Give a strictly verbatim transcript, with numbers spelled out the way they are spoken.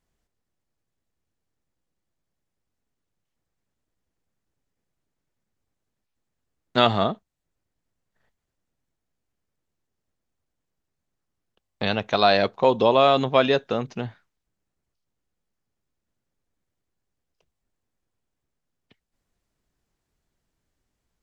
Aham. É, naquela época o dólar não valia tanto, né?